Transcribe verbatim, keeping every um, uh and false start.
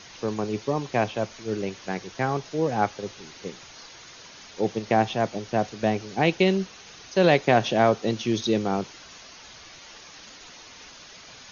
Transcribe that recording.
transfer money from Cash App to your linked bank account for Afterpay payments. Open Cash App and tap the banking icon, select Cash Out, and choose the amount